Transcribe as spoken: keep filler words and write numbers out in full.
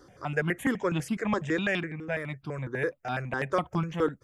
அந்த மிட்ஃபீல்ட் கொஞ்சம் சீக்கிரமா ஜெல் ஆயிடுக்குன்னு தான் எனக்கு தோணுது. அண்ட் ஐ தாட் கொஞ்சம்